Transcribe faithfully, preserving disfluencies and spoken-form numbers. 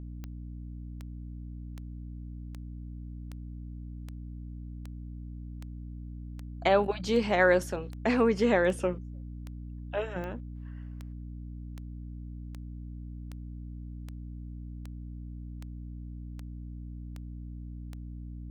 É o Woody Harrelson. É o Woody Harrelson. Aham.